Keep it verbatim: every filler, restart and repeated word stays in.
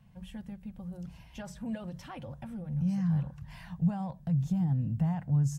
I'm sure there are people who just who know the title. Everyone knows yeah. the title. Well, again, that was